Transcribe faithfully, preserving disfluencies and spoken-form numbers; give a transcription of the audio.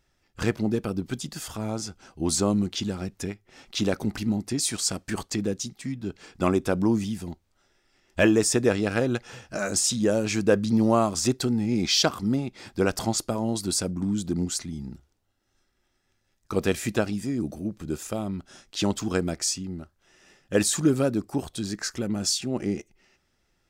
répondait par de petites phrases aux hommes qui l'arrêtaient, qui la complimentaient sur sa pureté d'attitude dans les tableaux vivants. Elle laissait derrière elle un sillage d'habits noirs étonnés et charmés de la transparence de sa blouse de mousseline. Quand elle fut arrivée au groupe de femmes qui entouraient Maxime, elle souleva de courtes exclamations et,